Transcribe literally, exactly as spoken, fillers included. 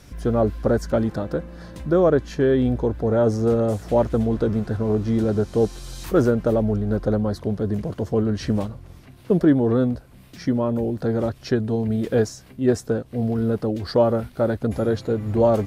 excepțional preț-calitate, deoarece incorporează foarte multe din tehnologiile de top prezente la mulinetele mai scumpe din portofoliul Shimano. În primul rând, Shimano Ultegra C două mii S este o mulinetă ușoară care cântărește doar